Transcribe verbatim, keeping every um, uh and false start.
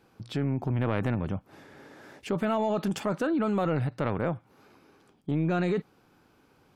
좀 고민해 봐야 되는 거죠. 쇼펜하우어 같은 철학자는 이런 말을 했더라고 그래요. 인간에게